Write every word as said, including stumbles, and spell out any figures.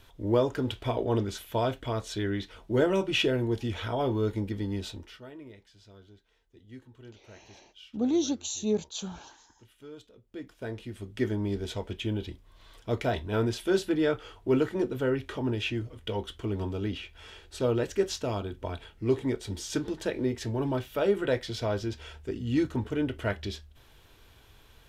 Welcome to part one of this five-part series where I'll be sharing with you how I work and giving you some training exercises that you can put into practice. Ближе к сердцу. But first, a big thank you for giving me this opportunity. Okay, now in this first video, we're looking at the very common issue of dogs pulling on the leash. So let's get started by looking at some simple techniques and one of my favorite exercises that you can put into practice.